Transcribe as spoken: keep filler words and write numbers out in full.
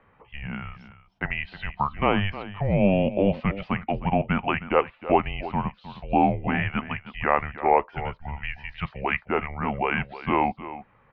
he is, I mean, he's super nice, cool, also just like a little bit like that funny sort of slow way that like Keanu talks in his movies. He's just like that in real life, so